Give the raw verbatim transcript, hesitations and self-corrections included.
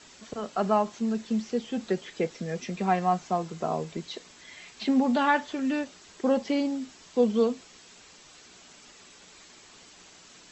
adı altında kimse süt de tüketmiyor. Çünkü hayvansal gıda olduğu için. Şimdi burada her türlü protein tozu,